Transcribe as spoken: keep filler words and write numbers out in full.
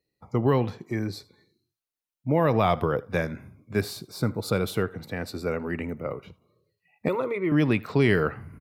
The world is more elaborate than this simple set of circumstances that I'm reading about. And let me be really clear,